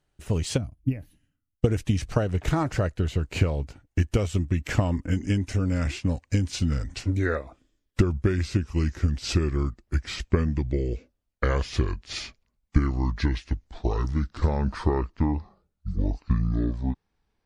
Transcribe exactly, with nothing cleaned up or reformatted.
Fully so. Yes. But if these private contractors are killed, it doesn't become an international incident. Yeah. They're basically considered expendable assets. They were just a private contractor working over